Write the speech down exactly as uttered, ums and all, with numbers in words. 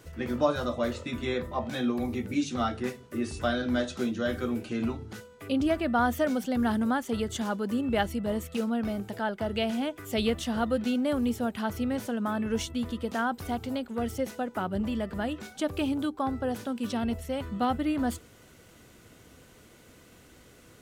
लेकिन बहुत ज्यादा ख्वाहिश थी कि अपने लोगों के बीच में आके इस फाइनल मैच को एंजॉय करूं, खेलूं। इंडिया के बासर मुस्लिम रहनुमा सैयद शहाबुद्दीन बयासी बरस की उम्र में इंतकाल कर गए हैं। सैयद शहाबुद्दीन ने उन्नीस सौ अठासी में सलमान रुश्दी की किताब सैटेनिक वर्सेस पर पाबंदी लगवाई, जबकि हिंदू कौम परस्तों की जानिब से बाबरी मस्जिद